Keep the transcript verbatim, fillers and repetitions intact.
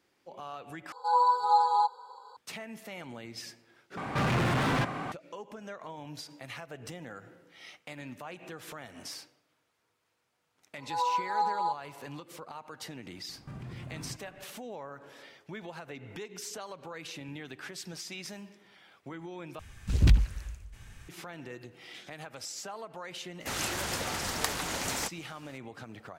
Uh, recruit ten families to open their homes and have a dinner and invite their friends and just share their life and look for opportunities. And step four, we will have a big celebration near the Christmas season where we will invite befriended and have a celebration and share the gospel and see how many will come to Christ.